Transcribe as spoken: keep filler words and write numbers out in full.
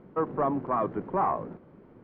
from cloud to cloud.